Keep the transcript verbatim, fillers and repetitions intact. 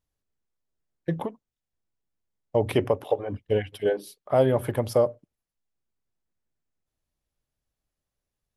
Écoute, ok, pas de problème, je te laisse. je te laisse. Allez, on fait comme ça.